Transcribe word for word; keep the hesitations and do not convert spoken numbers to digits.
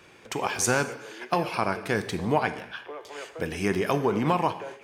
أحزاب أو حركات معينة، بل هي لأول مرة